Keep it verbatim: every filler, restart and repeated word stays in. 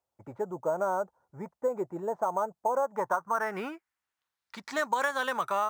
तिच्या दुकानांत विकतें घेतिल्लें सामान परत घेतात मरे न्ही? कितलें बरें जालें म्हाका.